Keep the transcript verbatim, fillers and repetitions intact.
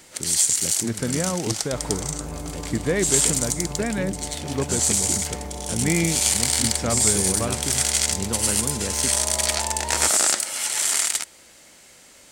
נתניהו עושה הכל, כדי בעצם להגיד, בנט הוא לא בעצם ראש ממשלה. אני נמצא בבלפור. אני נורמלמון, אני אעסיק.